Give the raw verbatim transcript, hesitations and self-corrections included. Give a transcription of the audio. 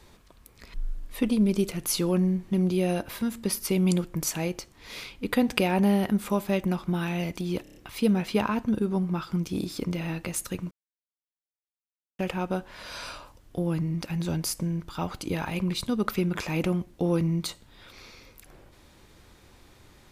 Für die Meditation nimm dir fünf bis zehn Minuten Zeit. Ihr könnt gerne im Vorfeld nochmal die vier mal vier Atemübung machen, die ich in der gestrigen habe. Und ansonsten braucht ihr eigentlich nur bequeme Kleidung und